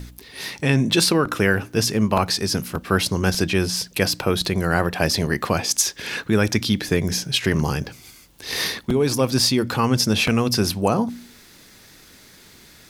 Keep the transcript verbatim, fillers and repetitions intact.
And just so we're clear, this inbox isn't for personal messages, guest posting, or advertising requests. We like to keep things streamlined. We always love to see your comments in the show notes as well.